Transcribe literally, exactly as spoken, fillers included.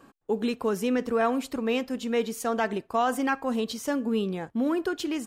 O glicosímetro é um instrumento de medição da glicose na corrente sanguínea, muito utilizado